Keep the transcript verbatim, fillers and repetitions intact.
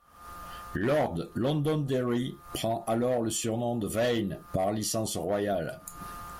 Lord Londonderry prend alors le surnom de Vane par licence royale.